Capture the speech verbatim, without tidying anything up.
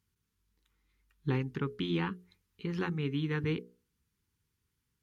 La entropía es la medida de